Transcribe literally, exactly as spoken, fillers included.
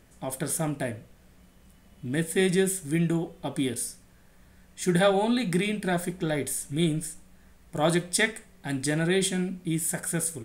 After some time, messages window appears. Should have only green traffic lights, means project check and generation is successful.